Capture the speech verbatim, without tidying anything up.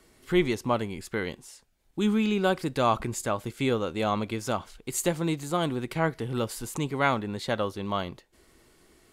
Previous modding experience. We really like the dark and stealthy feel that the armor gives off. It's definitely designed with a character who loves to sneak around in the shadows in mind.